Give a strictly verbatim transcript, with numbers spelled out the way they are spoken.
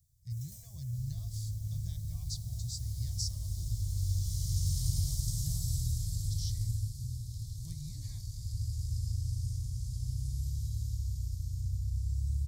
and you know enough of that gospel to say, yes, I'm a believer, and you know enough to share. What you have